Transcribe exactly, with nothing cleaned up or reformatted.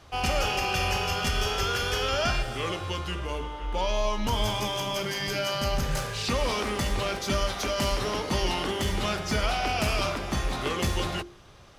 गणपति बप्पा मोरिया, शोर मचा चारों ओर मचा, गणपति